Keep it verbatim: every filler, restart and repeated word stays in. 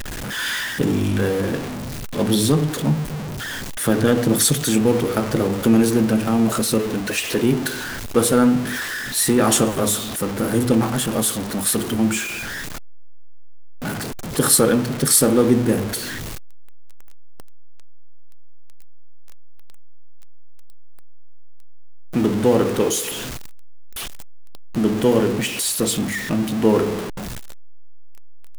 ال- اه بالظبط اه. فده انت ما خسرتش برضه، حتى لو القيمة نزلت ده مش عامل خسرت، انت اشتريت مثلا سي عشر أسهم، فانت هيفضل معاك عشر أسهم انت ما خسرتهمش. تخسر امتى؟ تخسر لو جيت بعت. بالضارب تقصد؟ بالضارب مش تستثمر، انت الضارب.